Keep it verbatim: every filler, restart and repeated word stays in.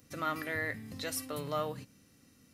thermometer just below